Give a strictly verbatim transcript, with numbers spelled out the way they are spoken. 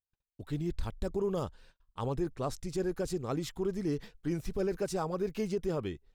ওকে নিয়ে ঠাট্টা কোরো না। আমাদের ক্লাস টিচারের কাছে নালিশ করে দিলে প্রিন্সিপালের কাছে আমাদেরকেই যেতে হবে।